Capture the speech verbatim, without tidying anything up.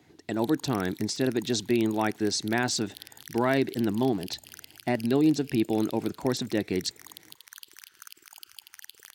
And over time, instead of it just being like this massive bribe in the moment, add millions of people and over the course of decades